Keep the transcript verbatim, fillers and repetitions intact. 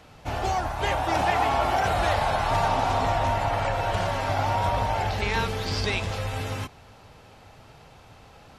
four fifty, baby, perfect! Cam Zink.